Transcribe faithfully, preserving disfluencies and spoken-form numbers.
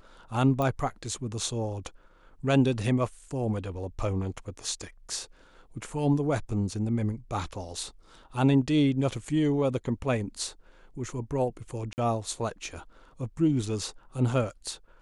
and by practice with the sword, rendered him a formidable opponent with the sticks, which formed the weapons in the mimic battles, and indeed not a few were the complaints which were brought before Giles Fletcher of bruises and hurts